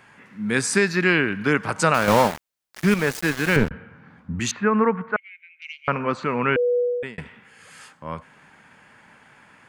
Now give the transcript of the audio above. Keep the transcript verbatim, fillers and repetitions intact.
메시지를 늘 받잖아요. 그 메시지를 미션으로 붙잡는 것을 오늘 어,